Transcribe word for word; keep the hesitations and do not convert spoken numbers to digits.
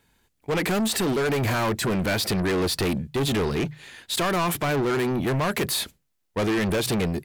When it comes to learning how to invest in real estate digitally, start off by learning your markets. Whether you're investing in